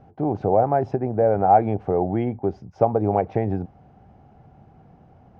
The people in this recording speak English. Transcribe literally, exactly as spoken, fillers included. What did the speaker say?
too. So why am I sitting there and arguing for a week with somebody who might change his